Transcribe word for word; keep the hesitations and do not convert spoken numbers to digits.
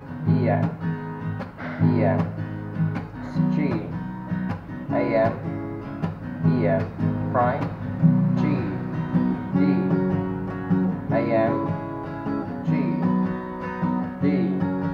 E M, E M, G, A M, E M, prime, G, D, A M, G, D.